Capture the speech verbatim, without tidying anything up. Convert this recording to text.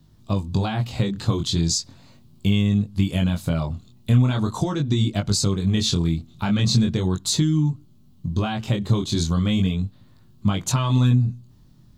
of black head coaches in the N F L. And when I recorded the episode initially, I mentioned that there were two black head coaches remaining, Mike Tomlin